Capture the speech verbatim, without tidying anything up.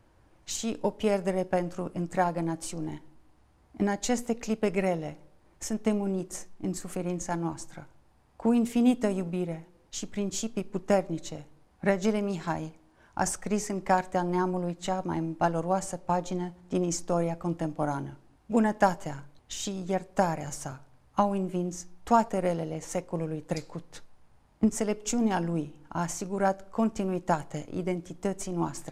și o pierdere pentru întreaga națiune. În aceste clipe grele, suntem uniți în suferința noastră. Cu infinită iubire și principii puternice, regele Mihai a scris în Cartea Neamului cea mai valoroasă pagină din istoria contemporană. Bunătatea și iertarea sa au învins toate relele secolului trecut. Înțelepciunea lui a asigurat continuitate identității noastre